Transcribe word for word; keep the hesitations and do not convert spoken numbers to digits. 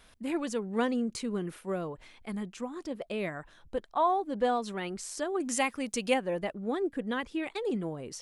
There was a running to and fro, and a draught of air, but all the bells rang so exactly together that one could not hear any noise.